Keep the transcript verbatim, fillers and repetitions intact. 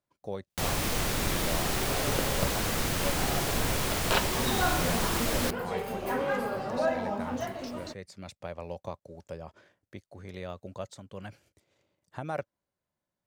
koittaa eletään syksyä seitsemäs päivä lokakuuta ja pikkuhiljaa kun katson tuonne hämär